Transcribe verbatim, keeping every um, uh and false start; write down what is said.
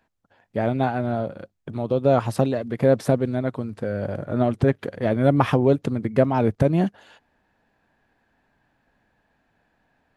يعني انا انا الموضوع ده حصل لي قبل كده بسبب ان انا كنت آه، انا قلت لك يعني لما حولت من الجامعه للتانية.